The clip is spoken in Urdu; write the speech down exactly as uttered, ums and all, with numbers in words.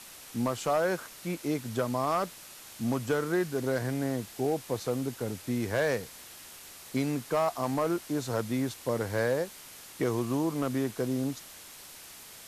مشائخ کی ایک جماعت مجرد رہنے کو پسند کرتی ہے۔ ان کا عمل اس حدیث پر ہے کہ حضور نبی کریم